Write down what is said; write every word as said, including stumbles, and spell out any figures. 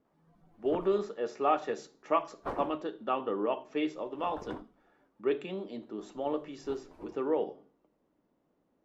Boulders as large as trucks plummeted down the rock face of the mountain, breaking into smaller pieces with a roar.